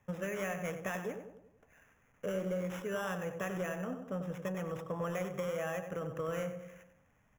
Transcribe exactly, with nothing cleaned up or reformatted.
de viaje a Italia. Él es ciudadano italiano, entonces tenemos como la idea de pronto de